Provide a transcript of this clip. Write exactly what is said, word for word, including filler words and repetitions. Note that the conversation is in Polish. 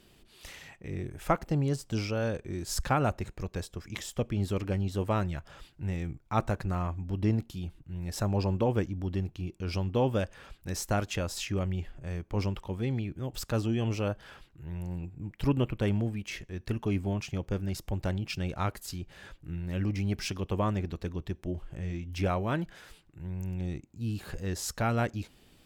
Faktem jest, że skala tych protestów, ich stopień zorganizowania, atak na budynki samorządowe i budynki rządowe, starcia z siłami porządkowymi, no, wskazują, że trudno tutaj mówić tylko i wyłącznie o pewnej spontanicznej akcji ludzi nieprzygotowanych do tego typu działań. Ich skala, ich